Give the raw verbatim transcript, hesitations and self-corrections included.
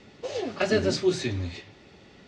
Also das wusste ich nicht.